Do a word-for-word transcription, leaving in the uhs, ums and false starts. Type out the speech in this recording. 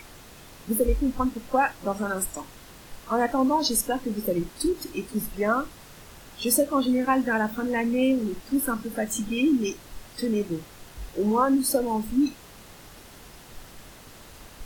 Vous allez comprendre pourquoi dans un instant. En attendant, j'espère que vous allez toutes et tous bien. Je sais qu'en général, vers la fin de l'année, on est tous un peu fatigués, mais tenez bon. Au moins, nous sommes en vie.